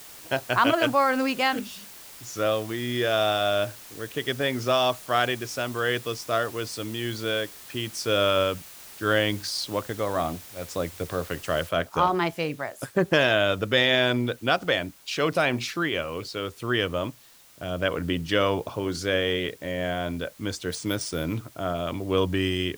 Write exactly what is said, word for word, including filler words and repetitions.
I'm looking forward to the weekend. So we, uh, we're kicking things off Friday, December eighth. Let's start with some music, pizza, drinks. What could go wrong? That's like the perfect trifecta. All my favorites. The band, not the band, Showtime Trio. So three of them. Uh, that would be Joe, Jose, and Mister Smithson um, will be